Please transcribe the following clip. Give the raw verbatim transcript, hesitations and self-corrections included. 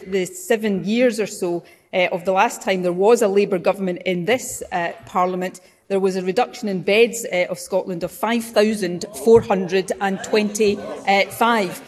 the seven years or so uh, of the last time there was a Labour government in this uh, Parliament, there was a reduction in beds uh, of Scotland of five thousand four hundred twenty-five.